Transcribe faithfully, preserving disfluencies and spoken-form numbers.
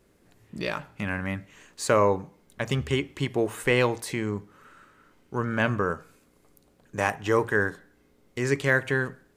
Yeah. You know what I mean? So I think pe- people fail to remember that Joker is a character